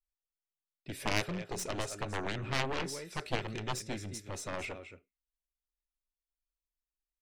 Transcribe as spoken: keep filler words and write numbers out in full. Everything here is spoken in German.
Die Fähren des Alaska Marine Highways verkehren in der Stevens Passage.